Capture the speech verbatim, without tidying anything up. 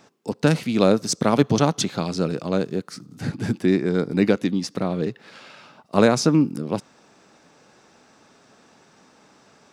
od té chvíle ty zprávy pořád přicházely, ale jak ty negativní zprávy. Ale já jsem vlastně